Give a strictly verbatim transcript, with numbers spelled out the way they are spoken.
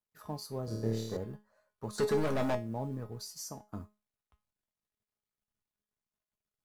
Françoise Bechtel pour soutenir l'amendement numéro six cent un.